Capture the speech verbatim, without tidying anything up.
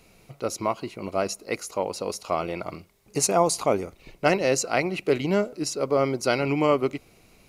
Das mache ich und reist extra aus Australien an. Ist er Australier? Nein, er ist eigentlich Berliner, ist aber mit seiner Nummer wirklich